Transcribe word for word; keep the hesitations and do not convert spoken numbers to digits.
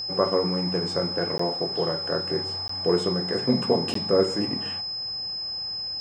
Un pájaro muy interesante rojo por acá, que es, por eso me quedé un poquito así.